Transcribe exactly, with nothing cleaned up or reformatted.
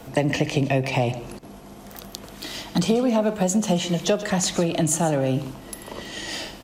then clicking OK. And here we have a presentation of job category and salary.